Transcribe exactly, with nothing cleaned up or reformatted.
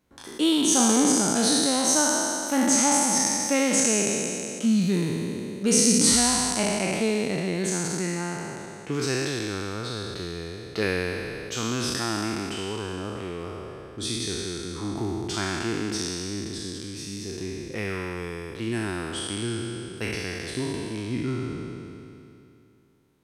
ensomhed. Jeg synes, det er så fantastisk fællesskabsgivende, hvis vi tør at erkende, at vi alle sammen på den vej. Du fortalte jo også, at da Thomas Karen en tårte, han oplever musikterapeuten Hugo trænger ind til det, så skal vi sige, at det er jo, Lina har jo spillet rigtig, rigtig stort i livet.